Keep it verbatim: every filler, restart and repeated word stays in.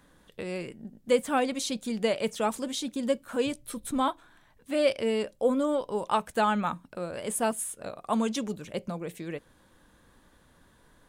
e, detaylı bir şekilde, etraflı bir şekilde kayıt tutma ve e, onu e, aktarma. E, esas e, amacı budur etnografi üretimi.